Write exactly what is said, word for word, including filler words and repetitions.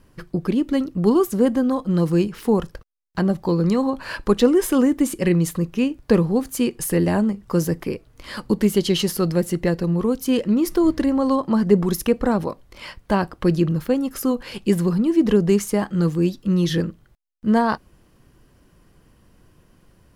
укріплень було зведено новий форт, а навколо нього почали селитись ремісники, торговці, селяни, козаки. У тисяча шістсот двадцять п'ятому році місто отримало Магдебурзьке право. Так, подібно Феніксу, із вогню відродився новий Ніжин. На